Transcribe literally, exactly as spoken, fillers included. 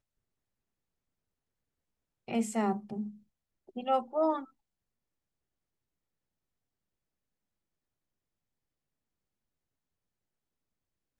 Exacto. Y lo pon,